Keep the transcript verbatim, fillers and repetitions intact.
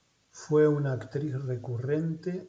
Fue una actriz recurrente